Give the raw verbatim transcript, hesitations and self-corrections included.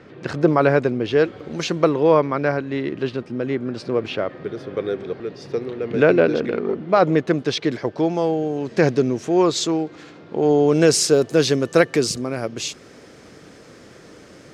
تخدم على هذا المجال ومش نبلغوها معناها للجنه الماليه من مجلس نواب الشعب. بالنسبه لبرنامج الاخرى تستنوا لما لا لا, لا, لا بعد ما يتم تشكيل الحكومه وتهدى النفوس و... والناس تنجم تركز معناها باش